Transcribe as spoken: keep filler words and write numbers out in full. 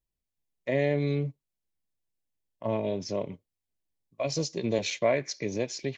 Ähm, also, was ist in der Schweiz gesetzlich